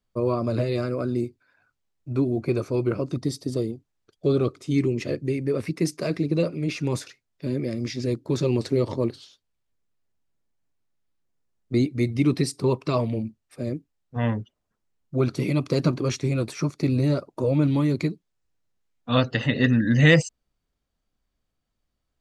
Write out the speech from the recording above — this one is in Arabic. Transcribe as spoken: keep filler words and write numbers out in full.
فهو عملها لي يعني وقال لي دوق وكده. فهو بيحط تيست زي خضرة كتير ومش عارف، بي- بيبقى فيه تيست أكل كده مش مصري، فاهم يعني، مش زي الكوسة المصرية خالص. بي- بيديله تيست هو بتاعهم هم، فاهم. اه. والطحينة بتاعتها ما بتبقاش طحينة، شفت اللي هي قوام المية كده. اه التح... اللي هي